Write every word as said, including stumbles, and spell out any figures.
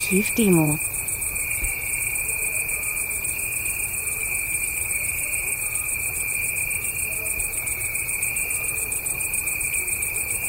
Tiefdemo.